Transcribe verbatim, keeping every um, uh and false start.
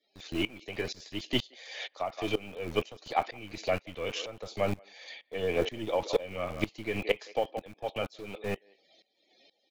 pflegen. Ich denke, das ist wichtig, gerade für so ein äh, wirtschaftlich abhängiges Land wie Deutschland, dass man äh, natürlich auch zu einer wichtigen Export- und Importnation äh,